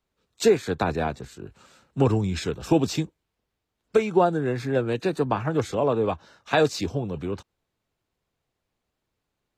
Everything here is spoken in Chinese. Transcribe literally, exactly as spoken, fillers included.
这是大家就是莫衷一是的，说不清。悲观的人士认为这就马上就折了，对吧？还有起哄的，比如